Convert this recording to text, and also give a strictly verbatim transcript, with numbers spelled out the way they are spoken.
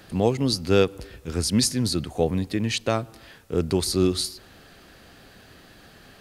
Можност да размислим за духовните неща, да